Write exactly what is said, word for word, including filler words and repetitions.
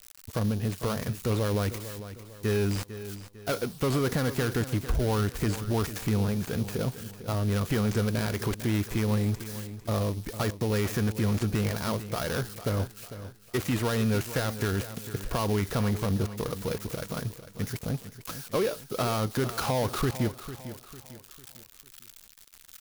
from in his brain. Those are like his, uh, those are the kind of characters he pours his worst feelings into. Um, you know, feelings of inadequacy, feelings of isolation, feelings of being an outsider. So if he's writing those chapters, it's probably coming from this sort of place, which I find interesting. Oh yeah, uh, good call, Chris.